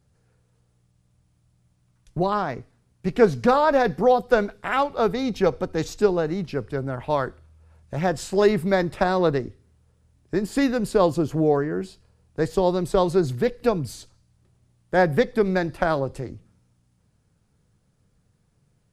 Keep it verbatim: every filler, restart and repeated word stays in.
Why? Because God had brought them out of Egypt, but they still had Egypt in their heart. They had slave mentality. They didn't see themselves as warriors. They saw themselves as victims. They had victim mentality.